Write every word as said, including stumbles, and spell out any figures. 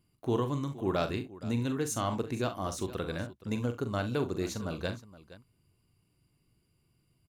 കുറവൊന്നും കൂടാതെ നിങ്ങളുടെ സാമ്പത്തിക ആസൂത്രകന് നിങ്ങൾക്ക് നല്ല ഉപദേശം നൽകാൻ